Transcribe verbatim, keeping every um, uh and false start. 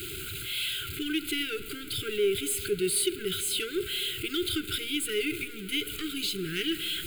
Pour lutter contre les risques de submersion, une entreprise a eu une idée originale.